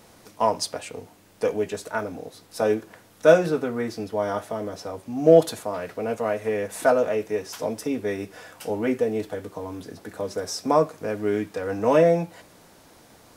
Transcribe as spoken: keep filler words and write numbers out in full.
aren't special, that we're just animals. So those are the reasons why I find myself mortified whenever I hear fellow atheists on T V or read their newspaper columns. It's because they're smug, they're rude, they're annoying.